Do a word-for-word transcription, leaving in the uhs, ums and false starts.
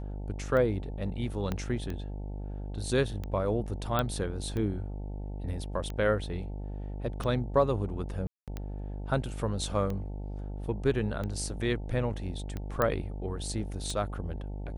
betrayed and evil entreated, deserted by all the time-servers who, in his prosperity, had claimed brotherhood with him, hunted from his home, forbidden under severe penalties to pray or receive the sacrament,